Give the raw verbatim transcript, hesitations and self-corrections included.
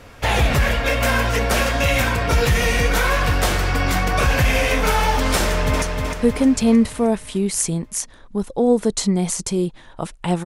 Who contend for a few cents with all the tenacity of average